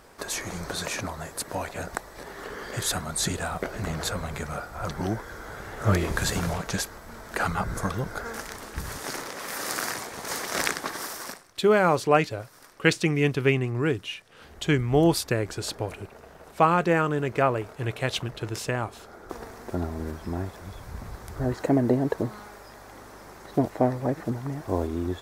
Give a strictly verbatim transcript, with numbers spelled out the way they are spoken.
The shooting position on that spiker, have someone set up and then someone give a, a roar. Oh yeah, because he might just come up for a look. Two hours later, cresting the intervening ridge, two more stags are spotted, far down in a gully in a catchment to the south. Don't know where his mate is. No, he's coming down to us. He's not far away from him now. Oh, he is.